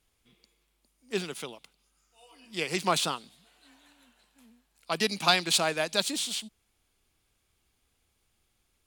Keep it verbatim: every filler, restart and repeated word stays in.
Isn't it, Philip? Yeah, he's my son. I didn't pay him to say that. That's just